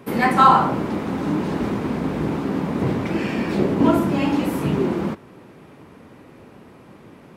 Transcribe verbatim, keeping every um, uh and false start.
And that's all.